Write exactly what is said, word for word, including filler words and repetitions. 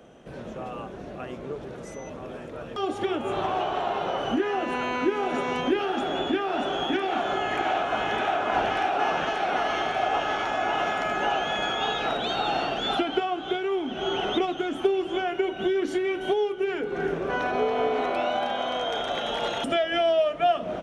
A i grupy to są, ale... Jest! Jest! Jest! Jest! Jest! Sedante rum! Protestosvän uppfyrs i ett foder!